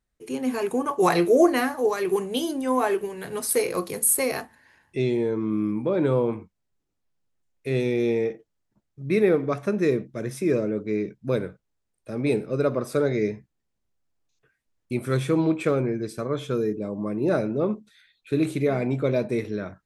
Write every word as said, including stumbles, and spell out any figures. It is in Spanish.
¿Tienes alguno o alguna o algún niño, alguna, no sé, o quien sea? Em, bueno, eh, viene bastante parecido a lo que, bueno, también otra persona que influyó mucho en el desarrollo de la humanidad, ¿no? Yo elegiría a Nikola Tesla.